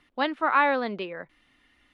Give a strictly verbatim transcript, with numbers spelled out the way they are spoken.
One for Ireland, dear.